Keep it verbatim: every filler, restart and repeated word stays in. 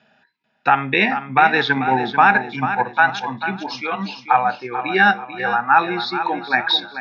També va desenvolupar importants contribucions a la teoria de l'anàlisi complexa.